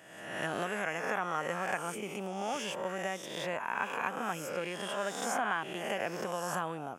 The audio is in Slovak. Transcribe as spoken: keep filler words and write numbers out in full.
nového redaktora mladého, tak vlastne ty mu môžeš povedať, že ak, ako má históriu ten človek, čo sa má pýtať, aby to bolo zaujímavé.